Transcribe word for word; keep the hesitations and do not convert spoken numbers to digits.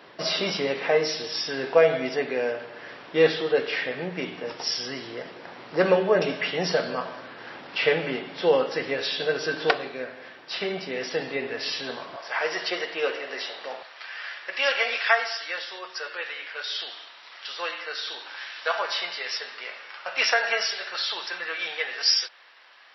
七节开始是关于这个耶稣的权柄的质疑，人们问你凭什么权柄做这些事？那个是做那个清洁圣殿的事嘛？还是接着第二天的行动？那第二天一开始，耶稣责备了一棵树，只做一棵树，然后清洁圣殿。那第三天是那棵树真的就应验了，就死。